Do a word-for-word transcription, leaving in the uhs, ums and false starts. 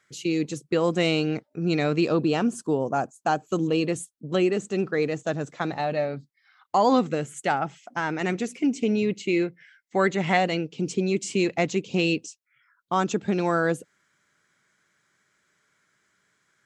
to just building, you know, the O B M school. That's, that's the latest, latest and greatest that has come out of all of this stuff. Um, and I've just continued to forge ahead and continue to educate entrepreneurs.